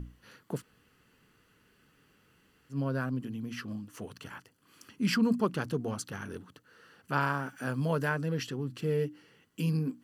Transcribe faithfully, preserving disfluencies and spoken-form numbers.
گفت مادر میدونیم ایشون فوت کرده. ایشون اون پاکت رو باز کرده بود و مادر نوشته بود که این